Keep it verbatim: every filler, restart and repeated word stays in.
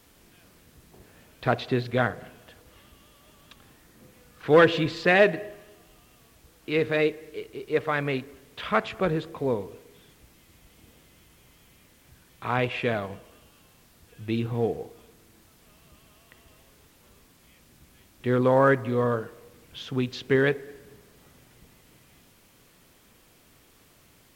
touched his garment. For she said, if I, if I may touch but his clothes, I shall be whole. Dear Lord, your sweet Spirit